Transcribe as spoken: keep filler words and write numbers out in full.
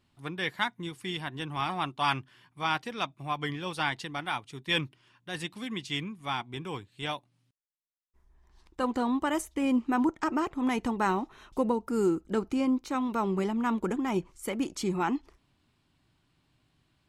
vấn đề khác như phi hạt nhân hóa hoàn toàn và thiết lập hòa bình lâu dài trên bán đảo Triều Tiên, đại dịch cô vít mười chín và biến đổi khí hậu. Tổng thống Palestine Mahmoud Abbas hôm nay thông báo cuộc bầu cử đầu tiên trong vòng mười lăm năm của nước này sẽ bị trì hoãn.